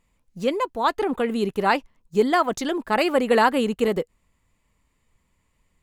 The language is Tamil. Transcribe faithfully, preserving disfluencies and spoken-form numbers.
என்ன பாத்திரம் கழுவி இருக்கிறாய்? எல்லாவற்றிலும் கறைவரிகளாக இருக்கிறது.